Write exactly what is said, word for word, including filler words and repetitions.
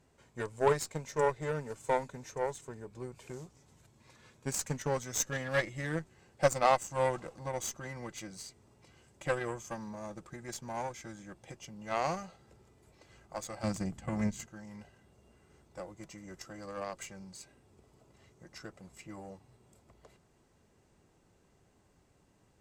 your voice control here and your phone controls for your Bluetooth. This controls your screen right here. Has an off-road little screen which is carryover from uh, the previous model. Shows you your pitch and yaw. Also has a towing screen that will get you your trailer options, your trip and fuel.